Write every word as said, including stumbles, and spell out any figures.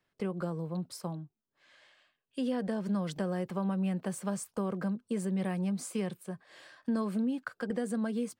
трехголовым псом. Я давно ждала этого момента с восторгом и замиранием сердца, но в миг, когда за моей